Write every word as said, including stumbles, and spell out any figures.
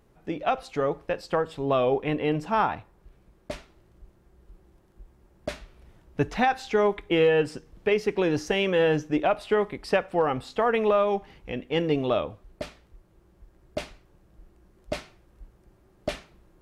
the upstroke that starts low and ends high. The tap stroke is basically the same as the upstroke, except for I'm starting low and ending low.